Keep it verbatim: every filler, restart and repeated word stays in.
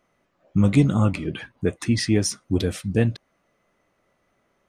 McGinn argued that Theseus would have bent